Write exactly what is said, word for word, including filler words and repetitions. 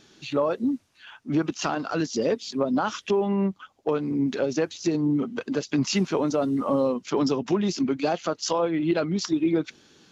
Leuten. Wir bezahlen alles selbst, Übernachtung und äh, selbst den, das Benzin für, unseren, äh, für unsere Bullis und Begleitfahrzeuge, jeder Müsli-Riegel